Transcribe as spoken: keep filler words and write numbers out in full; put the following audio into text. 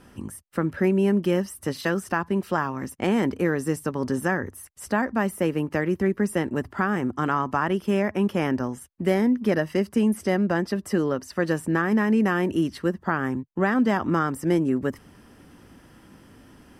From premium gifts to show-stopping flowers and irresistible desserts, start by saving thirty-three percent with Prime on all body care and candles. Then get a fifteen-stem bunch of tulips for just nine ninety-nine each with Prime. Round out Mom's menu with